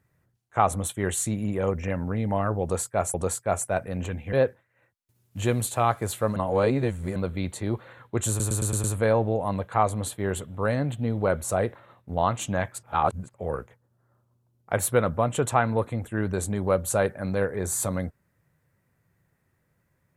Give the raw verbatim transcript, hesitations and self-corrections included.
Cosmosphere C E O Jim Remar will discuss, will discuss that engine here. Jim's talk is from in the V two, which is, is available on the Cosmosphere's brand new website, launch next dot org. I've spent a bunch of time looking through this new website, and there is some